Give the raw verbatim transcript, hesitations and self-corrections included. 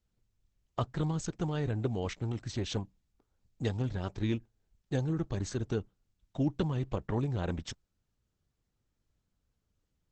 അക്രമാസക്തമായ രണ്ട് മോഷണങ്ങൾക്ക് ശേഷം ഞങ്ങൾ രാത്രിയിൽ ഞങ്ങളുടെ പരിസരത്ത് കൂട്ടമായി പട്രോളിംഗ് ആരംഭിച്ചു.